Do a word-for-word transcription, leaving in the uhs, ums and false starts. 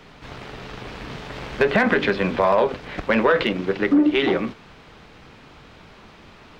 The temperatures involved when working with liquid helium